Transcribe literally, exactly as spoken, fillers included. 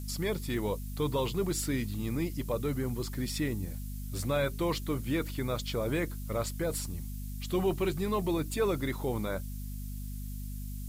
смерти его, то должны быть соединены и подобием воскресения, зная то, что ветхий наш человек распят с ним, чтобы упразднено было тело греховное,